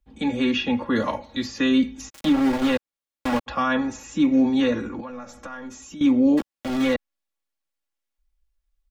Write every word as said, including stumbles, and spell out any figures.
in Haitian Creole. You say si ou miel one more time, si ou miel. One last time, si ou miel.